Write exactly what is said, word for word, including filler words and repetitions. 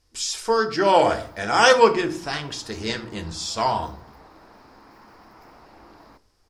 for joy, and I will give thanks to him in song.